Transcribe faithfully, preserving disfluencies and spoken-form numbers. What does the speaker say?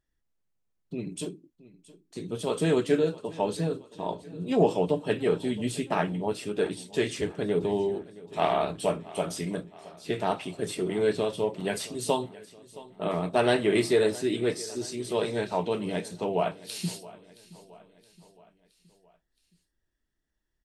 嗯，就挺不错。所以我觉得好像好，因为我好多朋友就尤其打羽毛球的一这一群朋友都啊、转转型了，先打匹克球，因为说说比较轻松。呃，当然有一些人是因为私心说，因为好多女孩子都玩。